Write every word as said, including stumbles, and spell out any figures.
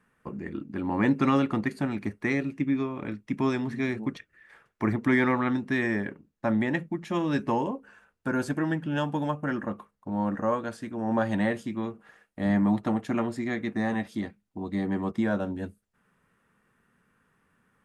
del, del momento, ¿no? Del contexto en el que esté el típico, el tipo de música que escuche. Por ejemplo, yo normalmente también escucho de todo, pero siempre me he inclinado un poco más por el rock, como el rock así como más enérgico. Eh, me gusta mucho la música que te da energía, como que me motiva también.